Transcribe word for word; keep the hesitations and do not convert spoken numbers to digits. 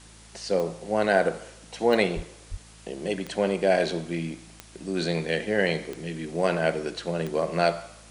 So one out of twenty, maybe twenty guys will be losing their hearing, but maybe one out of the twenty, well, not